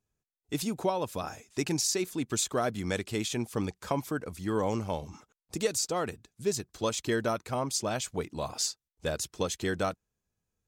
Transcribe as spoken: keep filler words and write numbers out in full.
If you qualify, they can safely prescribe you medication from the comfort of your own home. To get started, visit plushcare.com slash weight loss. That's plushcare.